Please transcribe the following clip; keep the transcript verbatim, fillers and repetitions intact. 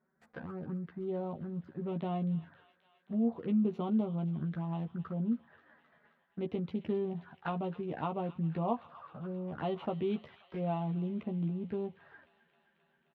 äh, und wir uns über dein Buch im Besonderen unterhalten können, mit dem Titel "Aber sie arbeiten doch", äh, Alphabet der linken Liebe.